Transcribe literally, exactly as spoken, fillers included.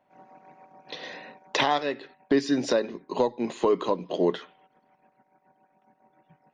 Tarek biss in sein Roggen-Vollkornbrot.